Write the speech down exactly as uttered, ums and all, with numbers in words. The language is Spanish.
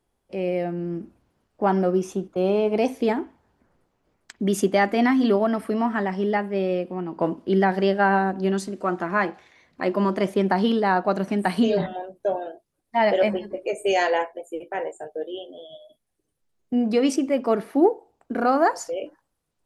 eh, cuando visité Grecia, visité Atenas y luego nos fuimos a las islas de, bueno, con islas griegas, yo no sé ni cuántas hay, hay como trescientas islas, cuatrocientas Sí, un islas. montón. Claro, Pero es- fuiste que sí a las principales, Santorini, yo visité Corfú, Rodas, ¿sí?